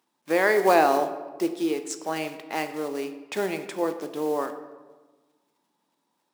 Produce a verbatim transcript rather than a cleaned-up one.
"Very well," Dickie exclaimed angrily, turning toward the door.